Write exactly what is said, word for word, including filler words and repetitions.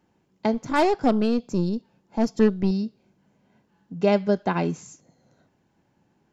entire community has to be galvanized.